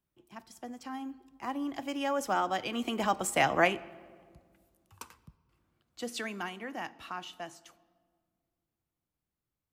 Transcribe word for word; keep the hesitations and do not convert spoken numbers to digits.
have to spend the time adding a video as well, but anything to help a sale, right? Just a reminder that Posh Fest